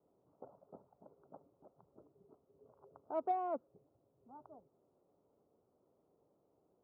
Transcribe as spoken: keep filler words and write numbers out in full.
Atas! Nothing.